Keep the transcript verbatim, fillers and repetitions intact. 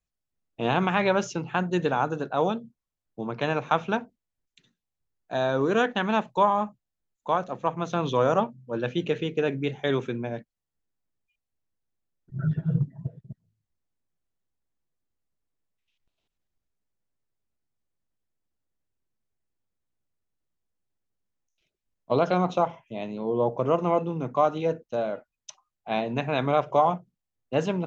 يعني اهم حاجه بس نحدد العدد الاول ومكان الحفله. آه وايه رايك نعملها في قاعه قاعه افراح مثلا صغيره، ولا في كافيه كده كبير حلو في دماغك؟ والله كلامك صح يعني. ولو قررنا برضه ان القاعه ديت آه ان احنا نعملها في قاعه، لازم